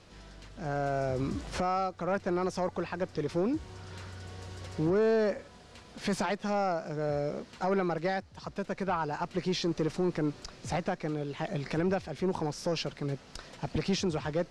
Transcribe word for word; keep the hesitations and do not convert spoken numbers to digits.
فقررت ان انا اصور كل حاجه بتليفون. وفي ساعتها اول لما رجعت حطيتها كده على ابلكيشن تليفون. كان ساعتها كان الكلام ده في ألفين وخمستاشر، كانت ابلكيشنز وحاجات